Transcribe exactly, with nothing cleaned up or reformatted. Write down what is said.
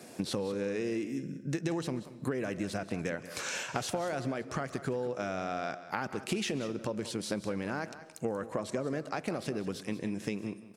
And so uh, th there were some great ideas happening there. As far as my practical uh, application of the Public Service Employment Act or across government, I cannot say there was in, anything